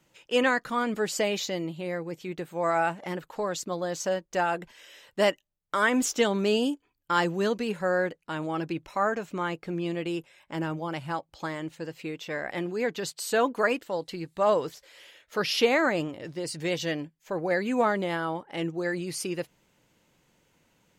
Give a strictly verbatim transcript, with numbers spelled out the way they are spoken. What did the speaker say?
In our conversation here with you, Devorah, and of course, Melissa, Doug, that I'm still me, I will be heard, I want to be part of my community, and I want to help plan for the future. And we are just so grateful to you both for sharing this vision for where you are now and where you see the